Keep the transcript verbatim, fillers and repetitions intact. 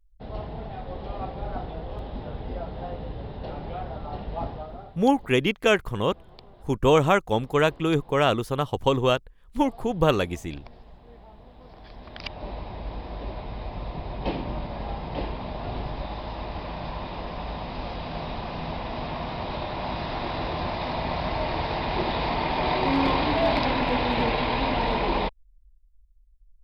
মোৰ ক্ৰেডিট কাৰ্ডখনত সুতৰ হাৰ কম কৰাক লৈ কৰা আলোচনা সফল হোৱাত মোৰ খুব ভাল লাগিছিল।